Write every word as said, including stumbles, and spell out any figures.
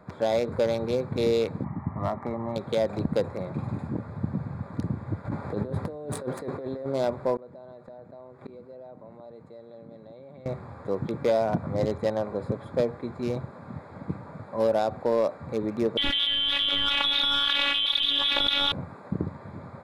Try करेंगे कि वाकई में क्या दिक्कत है। तो दोस्तों सबसे पहले मैं आपको बताना चाहता हूँ कि अगर आप हमारे चैनल में नए हैं तो कृपया मेरे चैनल को सब्सक्राइब कीजिए और आपको ये वीडियो